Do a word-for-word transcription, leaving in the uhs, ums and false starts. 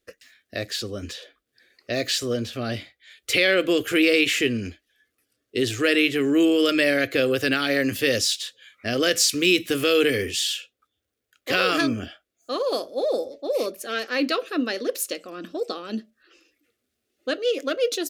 Excellent. Excellent. My terrible creation is ready to rule America with an iron fist. Now let's meet the voters. Come. Oh, oh, oh! oh I, I don't have my lipstick on. Hold on. Let me let me just